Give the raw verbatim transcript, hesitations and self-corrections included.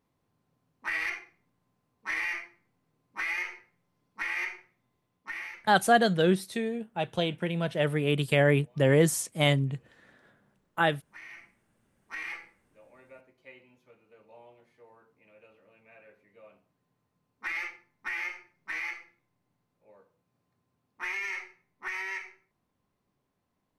Outside of those two, I played pretty much every A D carry there is, and I've Don't worry about the cadence, whether they're long or short. You know, it doesn't really matter if you're going or